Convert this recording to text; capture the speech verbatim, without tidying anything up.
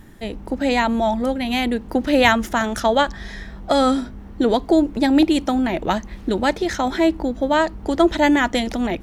กูพยายามมองโลกในแง่ดีกูพยายามฟังเขาว่าเออหรือว่ากูยังไม่ดีตรงไหนวะหรือว่าที่เขาให้กูเพราะว่ากูต้องพัฒนาตัวเองตรงไหน